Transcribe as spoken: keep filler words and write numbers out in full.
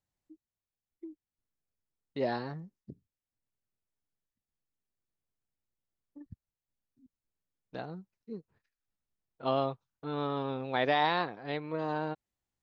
Dạ. Đó. ờ, ờ, Ngoài ra em